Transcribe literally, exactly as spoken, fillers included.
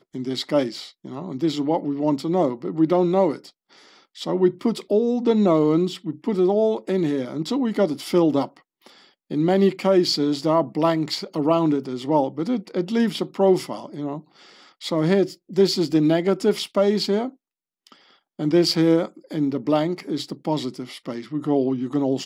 in this case, you know, and this is what we want to know, but we don't know it. So we put all the knowns, we put it all in here until we got it filled up. In many cases, there are blanks around it as well, but it, it leaves a profile, you know. So here, this is the negative space here. And this here in the blank is the positive space. We call, you can also